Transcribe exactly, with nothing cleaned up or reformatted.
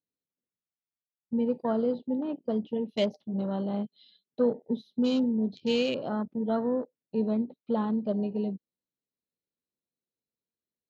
मेरे कॉलेज में ना एक कल्चरल फेस्ट होने वाला है, तो उसमें मुझे अ, पूरा वो इवेंट प्लान करने के लिए